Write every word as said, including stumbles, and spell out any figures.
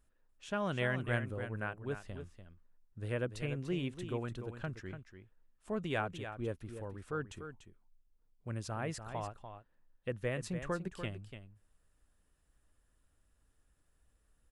Chaloner and Grenville were not with him. They had obtained leave to go into the country, for the object we have before referred to. When his eyes caught, advancing toward the king,